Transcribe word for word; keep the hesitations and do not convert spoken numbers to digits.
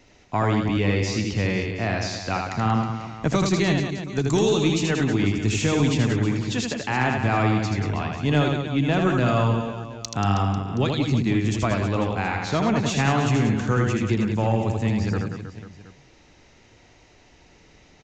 R E B A C K S dot com. And folks, again, the goal of each and every week, the show each and every week, is just to add value to your life. You know, you never know um, what you can do just by a little act. So I want to challenge you and encourage you to get involved with things that are